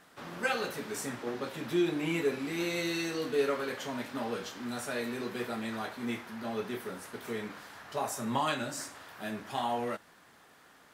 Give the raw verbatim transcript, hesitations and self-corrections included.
relatively simple, but you do need a little bit of electronic knowledge. And I say a little bit, I mean like you need to know the difference between plus and minus and power.